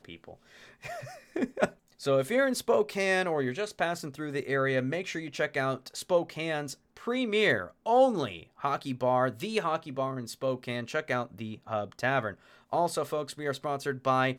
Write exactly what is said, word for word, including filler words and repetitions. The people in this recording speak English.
people. So if you're in Spokane or you're just passing through the area, make sure you check out Spokane's premier only hockey bar, the hockey bar in Spokane. Check out the Hub Tavern. Also, folks, we are sponsored by